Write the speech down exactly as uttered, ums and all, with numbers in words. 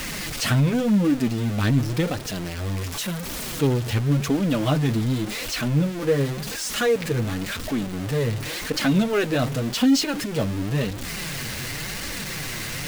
장르물들이 많이 우대받잖아요. 그렇죠. 또 대부분 좋은 영화들이 장르물의 스타일들을 많이 갖고 있는데 그 장르물에 대한 어떤 천시 같은 게 없는데